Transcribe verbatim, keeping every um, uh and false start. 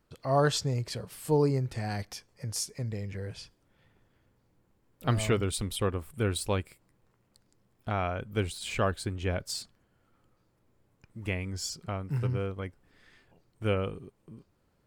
Our snakes are fully intact and, and dangerous. I'm um, sure there's some sort of, there's like, uh, there's sharks and jets gangs uh, mm-hmm. for the, like, the